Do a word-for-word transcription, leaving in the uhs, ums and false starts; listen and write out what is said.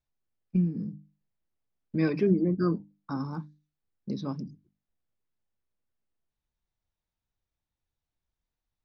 嗯，没有，就你那个啊，你说。